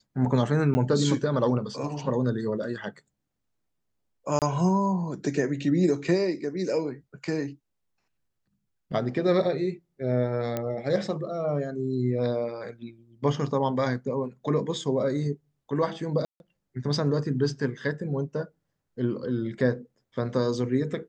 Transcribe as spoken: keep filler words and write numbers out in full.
هم كانوا عارفين ان المنطقه دي س- منطقه ملعونه، بس ما يعرفوش اه ملعونه ليه ولا اي حاجه. اها، ده جميل جميل، اوكي جميل قوي، اوكي. بعد كده بقى ايه، آه هيحصل بقى يعني، آه البشر طبعا بقى هيبداوا كل، بص هو بقى ايه، كل واحد فيهم بقى، انت مثلا دلوقتي لبست الخاتم وانت ال- الكات، فانت ذريتك